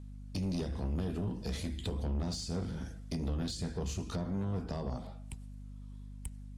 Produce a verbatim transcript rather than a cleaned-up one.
Indiako Nehru, Egiptoko Nasser, Indonesiako Sukarno eta abar.